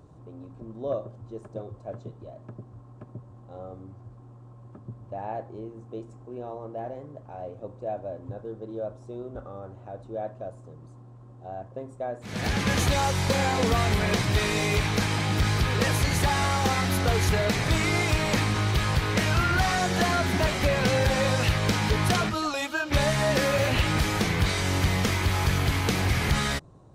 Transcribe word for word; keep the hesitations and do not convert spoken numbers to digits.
And you can look, just don't touch it yet. Um, that is basically all on that end. I hope to have another video up soon on how to add customs. Uh, thanks, guys. And there's nothing wrong with me. This is how I'm supposed to be. In a land of make-believe, but don't believe in me.